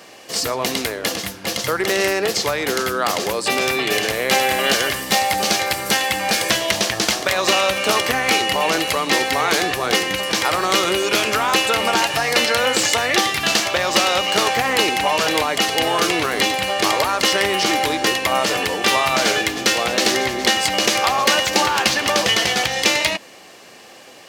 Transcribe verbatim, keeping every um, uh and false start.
Sell them there. Thirty minutes later, I was a millionaire. Bales of cocaine falling from no flying planes. I don't know who done dropped them, but I think I'm just saying. Bales of cocaine falling like pouring rain. My life changed completely by them low flying planes. Oh, let's fly, Jimbo.